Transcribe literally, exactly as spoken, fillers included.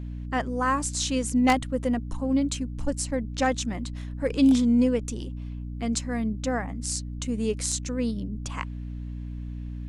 At last she is met with an opponent who puts her judgment, her ingenuity, and her endurance to the extreme test.